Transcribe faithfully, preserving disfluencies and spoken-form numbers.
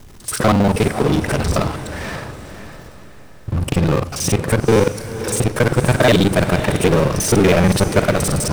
負担も結構いいからさ。けどせっかくせっかく高い言いたかったけどすぐやめちゃったからさ、